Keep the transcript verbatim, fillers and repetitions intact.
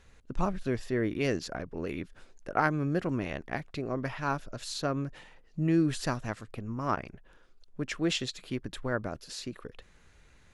The popular theory is, I believe, that I'm a middleman acting on behalf of some new South African mine, which wishes to keep its whereabouts a secret.